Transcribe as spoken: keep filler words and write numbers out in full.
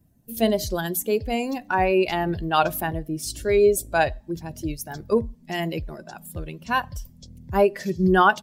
Finished landscaping. I am not a fan of these trees, but we've had to use them. Oh, and ignore that floating cat. I could not